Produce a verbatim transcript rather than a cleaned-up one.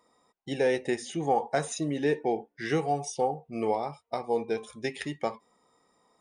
Il a été souvent assimilé au Jurançon noir avant d'être décrit par